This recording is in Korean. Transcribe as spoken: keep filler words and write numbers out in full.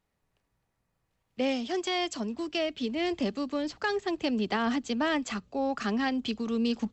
네, 현재 전국의 비는 대부분 소강 상태입니다. 하지만 작고 강한 비구름이 국